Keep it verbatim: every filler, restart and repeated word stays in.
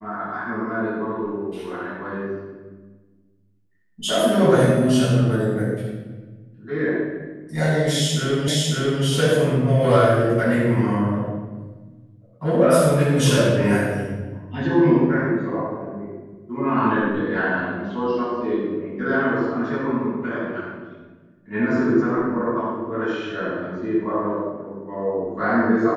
احمد مالك برضو يعني كويس. مش عارف ليه ما بحبوش احمد مالك ده. ليه؟ يعني مش مش مش شايفه ان هو يبقى نجم. هو اخره نجم شاب يعني. انا شايفه مجتهد بصراحه يعني، دونا عن ال... يعني عن المستوى الشخصي من كده يعني، بس انا شايفه انه مجتهد يعني مش من الناس اللي تسافر بره تاخد ورش تمثيل بره في اوروبا، وفاهم بيسعى